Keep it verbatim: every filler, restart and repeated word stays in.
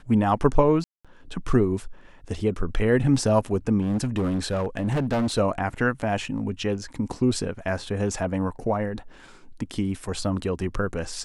We now propose to prove that he had prepared himself with the means of doing so, and had done so after a fashion which is conclusive as to his having required the key for some guilty purpose,